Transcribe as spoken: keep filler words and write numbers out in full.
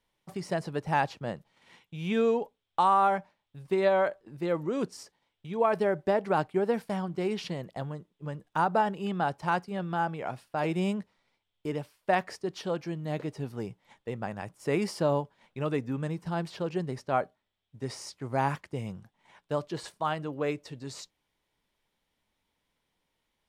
healthy sense of attachment. You are their their roots. You are their bedrock. You're their foundation. And when, when Abba and Ima, Tati and Mami are fighting, it affects the children negatively. They might not say so. You know, they do many times, children. They start distracting. They'll just find a way to distract.